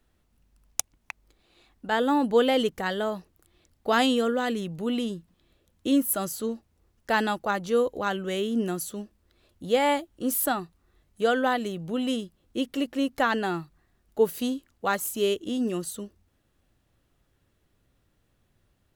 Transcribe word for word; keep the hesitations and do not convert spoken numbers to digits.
Balon bole likalor kwa yolwali ibuli insansu kana kwajo walue inasu ye insan yolwali ibuli iklikli kana kofi wasie inyosu.